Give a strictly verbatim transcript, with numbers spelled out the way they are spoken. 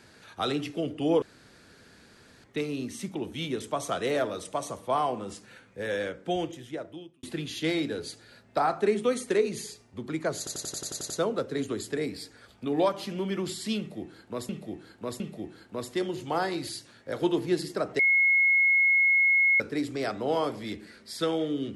Além de contorno, tem ciclovias, passarelas, passafaunas, é, pontes, viadutos, trincheiras. Tá a trezentos e vinte e três, duplicação da trezentos e vinte e três. No lote número cinco, nós, cinco, nós, cinco, nós temos mais é, rodovias estratégicas. trezentos e sessenta e nove, são